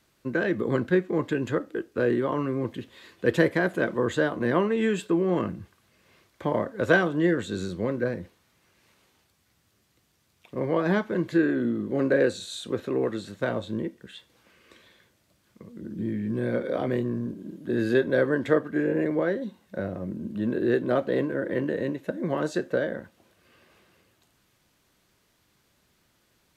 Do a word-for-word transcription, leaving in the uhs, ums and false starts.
day, but when people want to interpret, they only want to, they take half that verse out and they only use the one part. A thousand years is one day. Well, what happened to one day is with the Lord is a thousand years? You know, I mean, is it never interpreted in any way? Um, you know, is it not enter into anything? Why is it there?